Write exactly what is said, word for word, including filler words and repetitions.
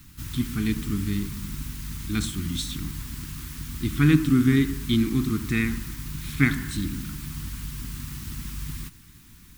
qu'il fallait trouver la solution. Il fallait trouver une autre terre fertile.